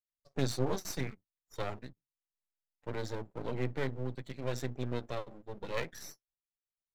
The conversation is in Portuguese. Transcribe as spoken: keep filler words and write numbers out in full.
pessoas sim, sabe? Por exemplo, quando alguém pergunta o que que vai ser implementado no Drex,